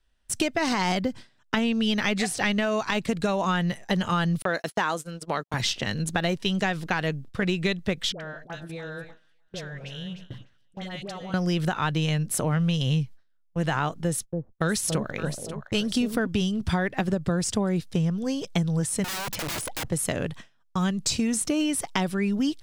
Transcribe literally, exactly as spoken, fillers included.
skip ahead. I mean, I just, I know I could go on and on for thousands more questions, but I think I've got a pretty good picture of your journey. And I don't want to leave the audience or me without this birth story. Thank you for being part of the Birth Story family and listening to this episode. On Tuesdays every week,